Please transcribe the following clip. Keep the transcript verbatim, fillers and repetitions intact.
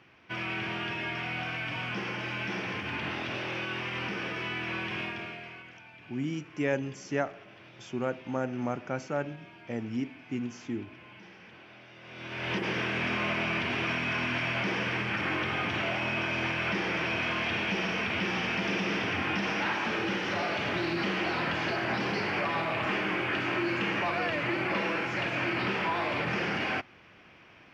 Wee Tian Siak, Suratman Markasan, and Yip Pin Xiu.